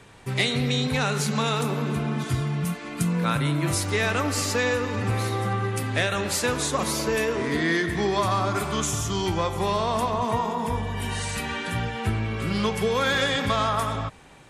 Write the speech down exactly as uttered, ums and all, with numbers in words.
Em minhas mãos, carinhos que eram seus, eram seus, só seus. E guardo sua voz no poema